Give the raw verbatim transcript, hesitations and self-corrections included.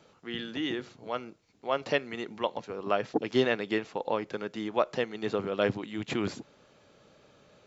relive one one ten minute block of your life again and again for all eternity, what ten minutes of your life would you choose?